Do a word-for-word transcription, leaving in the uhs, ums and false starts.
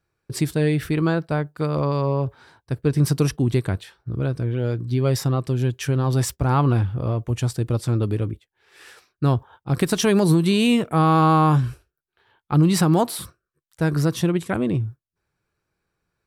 si v tej firme, tak, tak predtým sa trošku utekať. Dobre, takže dívaj sa na to, že čo je naozaj správne počas tej pracovnej doby robiť. No a keď sa človek moc nudí a, a nudí sa moc, tak začne robiť kraviny.